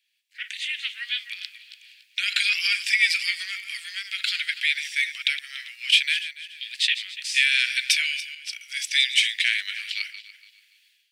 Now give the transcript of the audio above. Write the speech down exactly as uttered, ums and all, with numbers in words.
But you don't remember? No, because the thing is, I remember, I remember kind of it being a thing, but I don't remember watching it. What, the Chipmunks? Yeah, until the theme tune came and I was like...